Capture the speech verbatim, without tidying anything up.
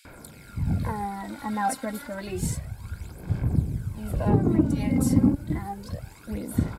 Um, and now it's ready for release. We've uh, ringed it and with